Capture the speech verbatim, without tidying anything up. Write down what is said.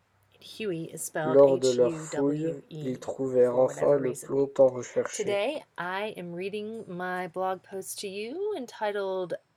Huey is spelled Lors de leur fouille, ils trouvèrent enfin le plus longtemps recherché. Today, I am reading my blog post to you entitled